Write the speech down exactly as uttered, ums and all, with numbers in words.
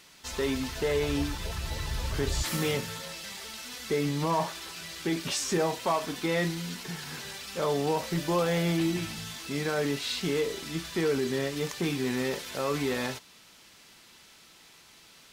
Stevie D, Chris Smith, Dean Roth, beat yourself up again, oh Waffy boy, you know the shit, you're feeling it, you're feeling it, oh yeah.